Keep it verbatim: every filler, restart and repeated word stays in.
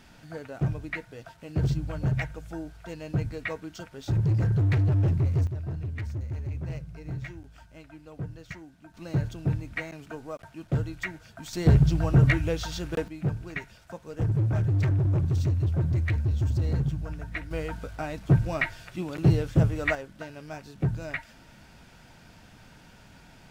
Heard her, I'ma be dipping. And if she wanna act a fool, then a nigga go be tripping. She think that the way I'm acting, it's that money missing. It ain't that, it is you. And you know when it's true. You playing too many games, grow up, you thirty-two. You said you want a relationship, baby, I'm with it. Fuck with everybody, talk about this shit, it's ridiculous. You said you wanna get married, but I ain't the one. You wanna live, have your life, then the match has begun.